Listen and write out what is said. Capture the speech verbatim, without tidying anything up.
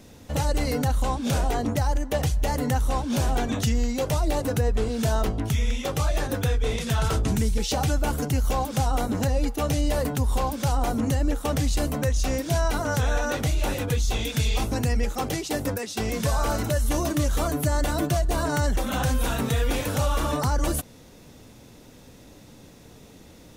دری نخوام من در به دری نخوام من کیو باید ببینم کیو باید ببینم میگه شب وقتی خوابم هی تو میای تو خوابم نمیخوام پیشت بشینم چرا نمیای بشینی آخه نمیخوام پیشت بشینم وای به زور میخوان زنم بدن من من نمیخوام عروس